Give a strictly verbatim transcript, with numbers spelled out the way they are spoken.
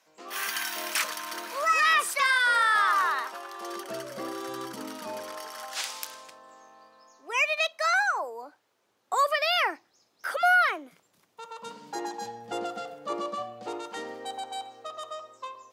Where did it go? Over there. Come on.